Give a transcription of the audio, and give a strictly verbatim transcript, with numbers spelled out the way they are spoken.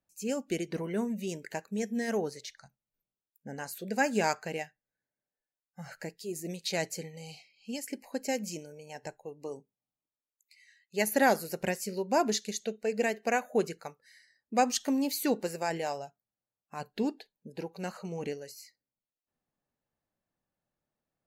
Сел перед рулем винт, как медная розочка. На носу два якоря. Ах, какие замечательные! Если б хоть один у меня такой был. Я сразу запросил у бабушки, чтобы поиграть пароходиком. Бабушка мне все позволяла. А тут вдруг нахмурилась.